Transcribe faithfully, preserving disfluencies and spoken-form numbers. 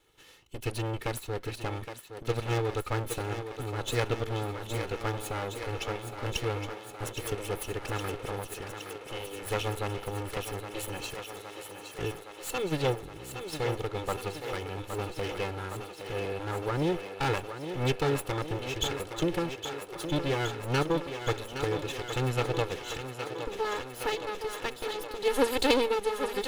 i to dziennikarstwo jakoś tam dobrnęło do końca, znaczy ja dobrnąłem nie do końca, skończyłem, skończyłem na specjalizacji reklama i promocja i zarządzanie komunikacją w biznesie. Sam wydział swoją drogą bardzo fajnym, bardzo idę na, na ułanie, ale nie to jest tematem dzisiejszego odcinka. Studia na bok, chodzi tutaj o doświadczenie zawodowe. Fajne to jest takie, że studia zazwyczaj nie wiedzą zazwyczaj